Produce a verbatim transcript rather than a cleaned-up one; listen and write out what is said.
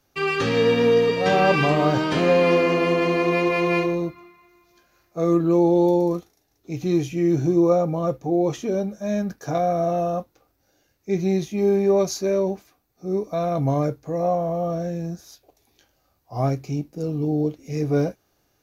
You are my help. O Lord, it is you who are my portion and cup. It is you yourself who are my prize. I keep the Lord ever